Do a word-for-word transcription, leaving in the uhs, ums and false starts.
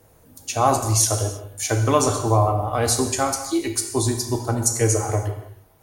Část výsadeb však byla zachována a je součástí expozic botanické zahrady.